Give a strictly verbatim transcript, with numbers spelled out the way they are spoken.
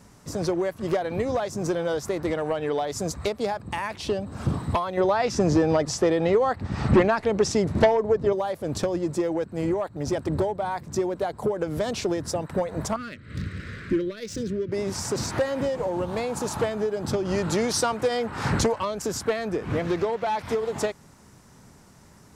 Or if you got a new license in another state, they're going to run your license. If you have action on your license in like the state of New York, you're not going to proceed forward with your life until you deal with New York. It means you have to go back and deal with that court eventually at some point in time. Your license will be suspended or remain suspended until you do something to unsuspend it. You have to go back, deal with the ticket.